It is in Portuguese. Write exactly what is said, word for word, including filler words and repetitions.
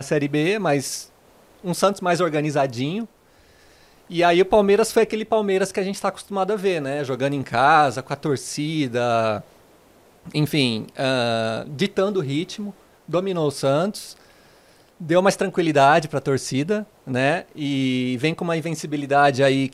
Série B, mas um Santos mais organizadinho. E aí o Palmeiras foi aquele Palmeiras que a gente está acostumado a ver, né? Jogando em casa, com a torcida, enfim, uh, ditando o ritmo, dominou o Santos, deu mais tranquilidade para a torcida, né? E vem com uma invencibilidade aí